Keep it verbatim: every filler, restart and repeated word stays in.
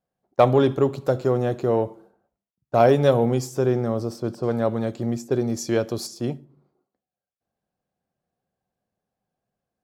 tam boli prvky takého nejakého tajného, mysterijného zasvedcovania alebo nejakých mysterijných sviatostí.